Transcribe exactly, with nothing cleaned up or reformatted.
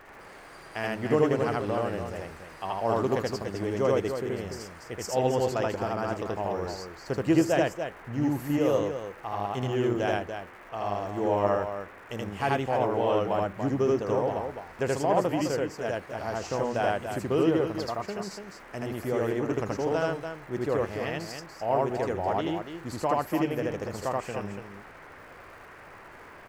and you don't even have to learn anything uh, or look at something, you enjoy the experience. It's almost like you have magical powers. So it gives that new feel uh, in you that uh, you are in Harry Potter world, but you build the robot. There's a lot of research that, that has shown that if you build your constructions and if you are able to control them with your hands or with your body, you start feeling that the construction